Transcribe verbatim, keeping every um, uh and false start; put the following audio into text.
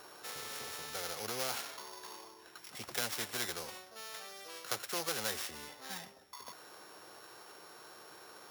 だから俺は一貫して言ってるけど格闘家じゃないし、はい